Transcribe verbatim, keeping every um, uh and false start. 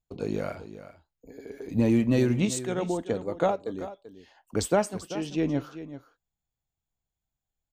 я на юридической работе, адвокат или в государственных учреждениях.